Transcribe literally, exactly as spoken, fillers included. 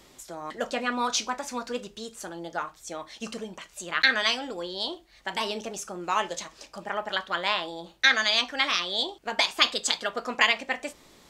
Lo chiamiamo cinquanta sfumature di pizza in negozio. Il tuo lui impazzirà. Ah, non hai un lui? Vabbè, io mica mi sconvolgo, cioè, comprarlo per la tua lei. Ah, non hai neanche una lei? Vabbè, sai che c'è, te lo puoi comprare anche per te.